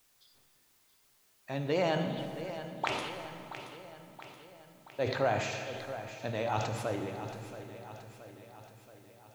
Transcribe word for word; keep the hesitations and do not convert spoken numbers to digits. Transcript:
And then, then, then, they crash, they crash, and they utter failure, utter failure.